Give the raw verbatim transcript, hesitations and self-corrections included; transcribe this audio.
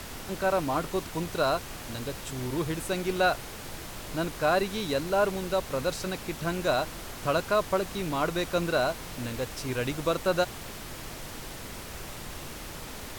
ಅಲಂಕಾರ ಮಾಡ್ಕೋತ್ ಕುಂತ್ರ ನಂಗ ಚೂರೂ ಹಿಡ್ಸಂಗಿಲ್ಲ. ನನ್ ಕಾರಿಗಿ ಎಲ್ಲಾರ್ ಮುಂದ ಪ್ರದರ್ಶನಕ್ಕಿಟ್ಹಂಗ ಥಳಕಾಫಳಕಿ ಮಾಡ್ಬೇಕಂದ್ರ ನಂಗ ಚಿರಡಿಗ್ ಬರ್ತದ.